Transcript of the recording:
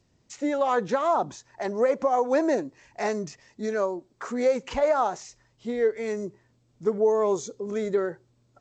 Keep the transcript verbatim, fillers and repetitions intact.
steal our jobs and rape our women and, you know, create chaos here in the world's leader